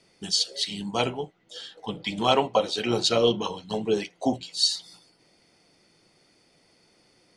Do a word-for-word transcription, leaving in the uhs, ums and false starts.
Sin embargo, continuaron para ser lanzados bajo el nombre de Cookies.